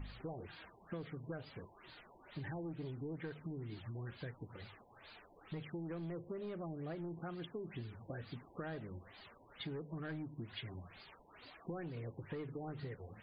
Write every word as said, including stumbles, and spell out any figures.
life, social justice, and how we can engage our communities more effectively. Make sure you don't miss any of our enlightening conversations by subscribing to it on our YouTube channel. Join me at the Faith Roundtable